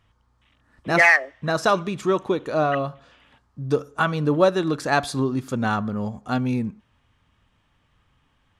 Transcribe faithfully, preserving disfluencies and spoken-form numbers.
Now, yes. now South Beach, real quick. Uh, the I mean, the weather looks absolutely phenomenal. I mean,